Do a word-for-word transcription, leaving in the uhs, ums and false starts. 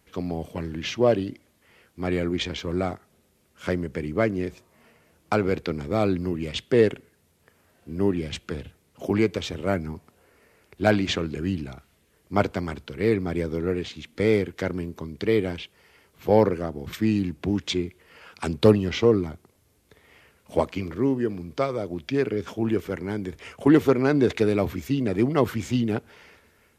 como Juan Luis Suárez, María Luisa Solá, Jaime Peribáñez, Alberto Nadal, Nuria Esper, Nuria Esper, Julieta Serrano, Lali Soldevila, Marta Martorell, María Dolores Isper, Carmen Contreras, Forga, Bofil, Puche, Antonio Sola, Joaquín Rubio, Muntada, Gutiérrez, Julio Fernández. Julio Fernández, que de la oficina, de una oficina,